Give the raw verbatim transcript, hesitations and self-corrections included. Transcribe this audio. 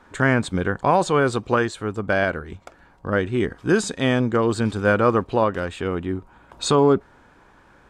transmitter also has a place for the battery right here. This end goes into that other plug I showed you, so it